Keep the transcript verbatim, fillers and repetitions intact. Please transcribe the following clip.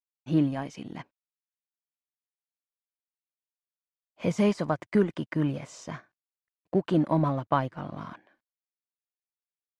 hiljaisille. He seisovat kylki kyljessä, kukin omalla paikallaan.